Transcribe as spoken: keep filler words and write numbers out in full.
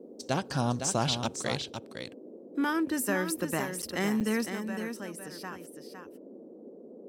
dot com slash upgrade. upgrade. Mom deserves Mom the deserves best, the and best, there's no and better there's place, no better to, shop. place to shop.